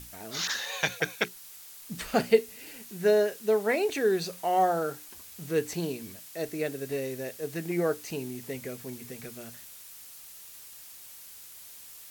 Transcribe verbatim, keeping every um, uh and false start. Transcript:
Island. But the the Rangers are the team at the end of the day, that the New York team you think of when you think of a